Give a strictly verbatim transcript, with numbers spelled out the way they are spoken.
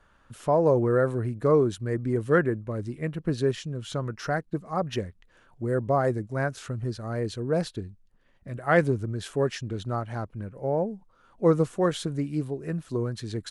follow wherever he goes may be averted by the interposition of some attractive object whereby the glance from his eye is arrested, and either the misfortune does not happen at all, or the force of the evil influence is